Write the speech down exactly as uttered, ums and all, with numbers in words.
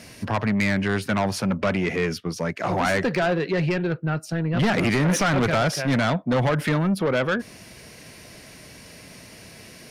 property managers. Then all of a sudden, a buddy of his was like, "Oh, oh I." The guy that yeah, he ended up not signing up. Yeah, he didn't right? sign okay, with us. Okay. You know, no hard feelings, whatever.